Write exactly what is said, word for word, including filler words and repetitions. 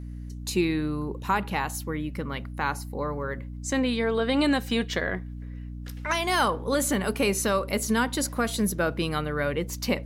to podcasts where you can like fast forward. Cindy, you're living in the future. I know. Listen, okay, so it's not just questions about being on the road, it's tips.